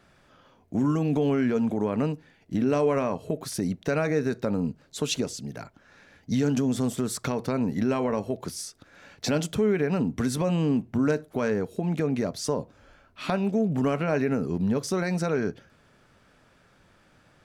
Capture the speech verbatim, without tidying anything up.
울릉공을 연고로 하는 일라와라 호크스에 입단하게 됐다는 소식이었습니다. 이현중 선수를 스카우트한 일라와라 호크스. 지난주 토요일에는 브리즈번 블렛과의 홈 경기에 앞서 한국 문화를 알리는 음력설 행사를